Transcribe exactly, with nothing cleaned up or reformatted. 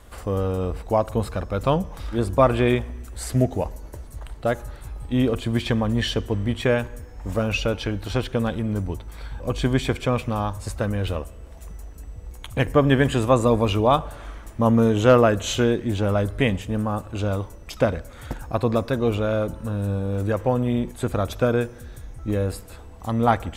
wkładką, skarpetą, jest bardziej smukła, tak? I oczywiście ma niższe podbicie, węższe, czyli troszeczkę na inny but. Oczywiście wciąż na systemie żel. Jak pewnie większość z Was zauważyła, mamy Gel Lite trzy i Gel Lite pięć, nie ma Gel cztery. A to dlatego, że w Japonii cyfra cztery jest unlucky,